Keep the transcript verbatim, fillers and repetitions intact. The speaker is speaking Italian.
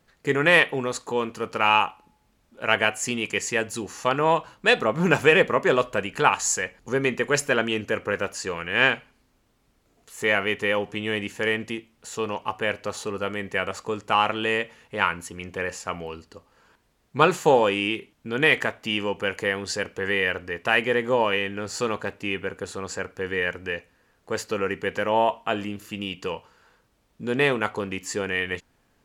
che non è uno scontro tra ragazzini che si azzuffano, ma è proprio una vera e propria lotta di classe. Ovviamente questa è la mia interpretazione, eh. Se avete opinioni differenti sono aperto assolutamente ad ascoltarle e anzi mi interessa molto. Malfoy non è cattivo perché è un serpeverde, Tiger e Goyle non sono cattivi perché sono serpeverde, questo lo ripeterò all'infinito, non è una condizione necessaria.